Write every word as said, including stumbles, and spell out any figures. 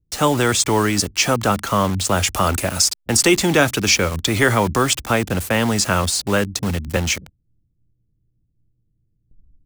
tell their stories at chubb.com slash podcast. And stay tuned after the show to hear how a burst pipe in a family's house led to an adventure.